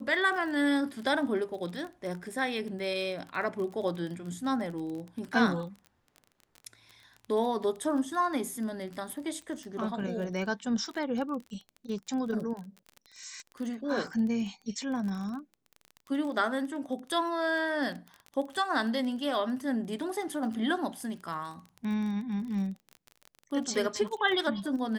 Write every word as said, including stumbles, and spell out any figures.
빼려면은 두 달은 걸릴 거거든? 내가 그 사이에 근데 알아볼 거거든, 좀 순한 애로. 그러니까 아이고. 너, 너처럼 순한 애 있으면 일단 소개시켜 주기로 아, 그래, 그래. 하고, 내가 좀 수배를 해볼게. 이 어, 친구들로. 아, 그리고, 근데 잊을라나? 그리고 나는 좀 걱정은, 걱정은 안 되는 게, 아무튼 네 동생처럼 빌런 없으니까. 음, 음, 음. 그래도 그치, 내가 그치. 피부 관리 응. 같은 거는